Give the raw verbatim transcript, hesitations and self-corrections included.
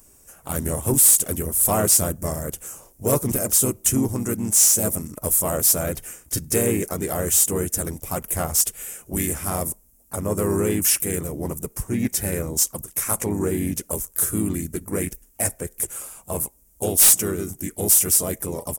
I'm your host and your Fireside Bard. Welcome to episode two hundred seven of Fireside. Today on the Irish Storytelling Podcast, we have another Rave Scéala, one of the pre-tales of the cattle rage of Cooley, the great epic of Ulster, the Ulster cycle of